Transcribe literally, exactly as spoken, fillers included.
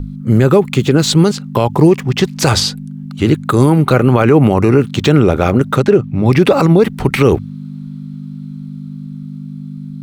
مےٚ گوٚو کچنس منٛز کاکروچ وٕچھتھ ژس ییٚلہ کٲم کرن والیو ماڈیولر کچن لگاونہٕ خٲطرٕ موجودٕ المارِ پھُٹرٲو۔